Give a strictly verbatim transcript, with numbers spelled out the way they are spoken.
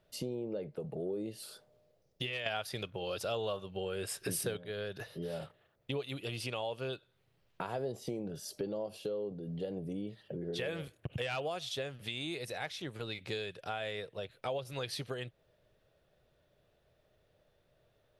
seen like The Boys? Yeah, I've seen The Boys. I love The Boys. It's yeah. so good. Yeah. You, you have you seen all of it? I haven't seen the spin-off show, the Gen V. Have you heard Gen, of that? Yeah, I watched Gen V. It's actually really good. I like. I wasn't like super in.